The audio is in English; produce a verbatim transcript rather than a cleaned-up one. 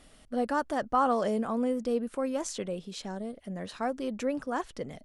"But I got that bottle in only the day before yesterday," he shouted, "and there's hardly a drink left in it."